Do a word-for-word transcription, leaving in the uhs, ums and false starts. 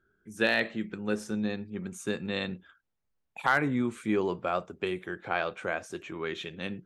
Zach, you've been listening, you've been sitting in. How do you feel about the Baker Kyle Trask situation? And